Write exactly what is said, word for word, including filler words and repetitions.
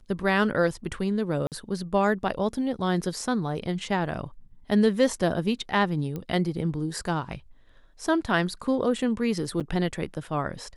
The brown earth between the rows was barred by alternate lines of sunlight and shadow, and the vista of each avenue ended in blue sky. Sometimes cool ocean breezes would penetrate the forest.